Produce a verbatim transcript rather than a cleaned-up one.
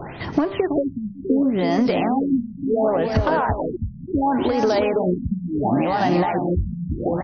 Once you're seasoned and the oil is hot, you want to lay it on. You want to